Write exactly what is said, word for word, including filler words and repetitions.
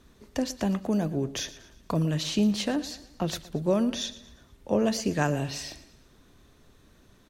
tan coneguts com les xinxes, els pugons o les cigales.